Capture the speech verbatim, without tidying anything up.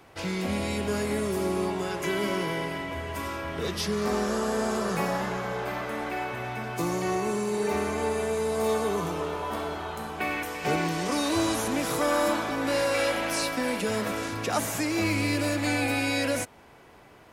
حين يومدى رجاء امروز میخوام بهت بگم کسی نمیرسه